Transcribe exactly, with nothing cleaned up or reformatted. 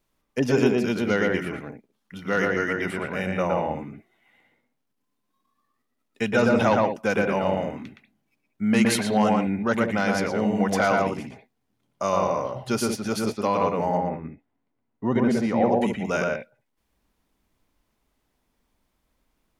It's it's, it's, it's very different. It's very very different, and um, it doesn't help that it um makes one recognize their own mortality. Uh, just just just the thought of um, we're gonna see all the people that